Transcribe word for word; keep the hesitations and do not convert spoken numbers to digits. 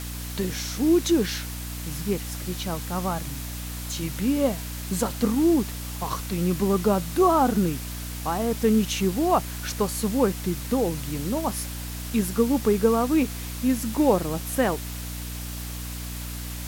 «Ты шутишь?» — зверь вскричал коварный. «Тебе за труд? Ах ты неблагодарный! А это ничего, что свой ты долгий нос из глупой головы, из горла цел